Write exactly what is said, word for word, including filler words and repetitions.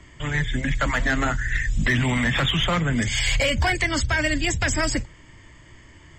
En esta mañana de lunes, a sus órdenes. Eh, cuéntenos, padre, el día pasado se